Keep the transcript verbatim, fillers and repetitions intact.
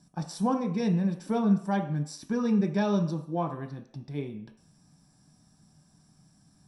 I swung again, and it fell in fragments, spilling the gallons of water it had contained.